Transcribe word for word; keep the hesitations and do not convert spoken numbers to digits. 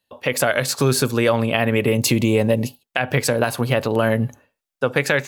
Pixar exclusively only animated in two D, and then at Pixar, that's when he had to learn. So Pixar